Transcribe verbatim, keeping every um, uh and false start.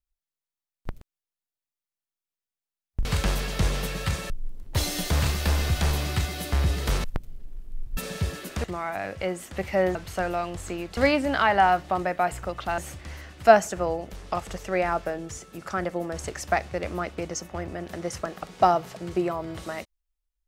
Tomorrow is because I'm so long see you. The reason I love Bombay Bicycle Club, first of all, after three albums, you kind of almost expect that it might be a disappointment, and this went above and beyond my